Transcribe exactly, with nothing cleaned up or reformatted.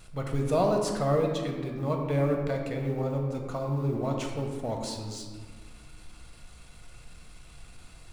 But with all its courage, it did not dare attack any one of the calmly watchful foxes.